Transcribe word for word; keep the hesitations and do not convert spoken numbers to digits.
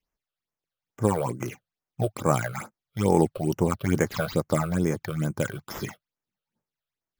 Prologi. Ukraina. Joulukuu tuhatyhdeksänsataaneljäkymmentäyksi.